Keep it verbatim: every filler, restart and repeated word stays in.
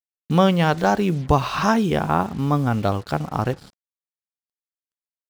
menyadari bahaya mengandalkan arep